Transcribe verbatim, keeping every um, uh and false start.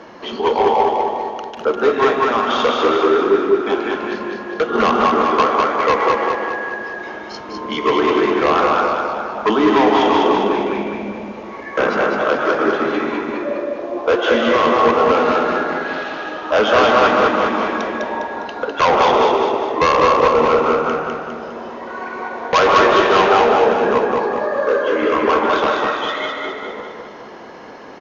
small, that they might not suffer repentance, but not by trouble. Ye believe in God, believe also in me, as I declare to you, that ye love one another, as I like you, that also love one another. By this now all know that ye are my disciples.